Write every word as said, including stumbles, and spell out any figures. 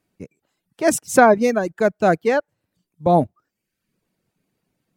Qu'est-ce qui s'en vient dans le cas de Tocchet? Bon,